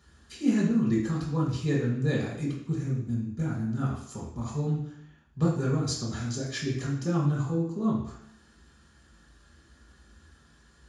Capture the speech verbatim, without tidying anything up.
If he had only cut one here and there, it would have been bad enough for Pahom, but the rascal has actually cut down a whole clump.